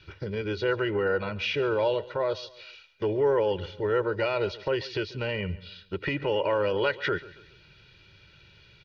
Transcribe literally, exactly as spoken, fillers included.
and it is everywhere, and I'm sure all across the world, wherever God has placed his name, the people are electric